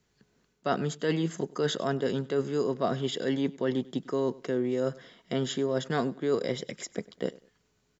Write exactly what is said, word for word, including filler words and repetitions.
but Mister lee focused on the interview about his early political career and she was not grilled as expected